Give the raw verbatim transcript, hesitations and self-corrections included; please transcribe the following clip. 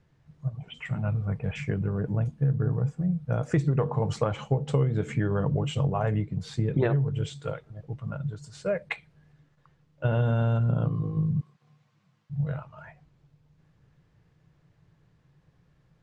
I'm just trying to, I guess, share the right link there. Bear with me. Uh, Facebook.com slash Hot Toys. If you're uh, watching it live, you can see it yep. there. We'll just uh, open that in just a sec. Um, where am I?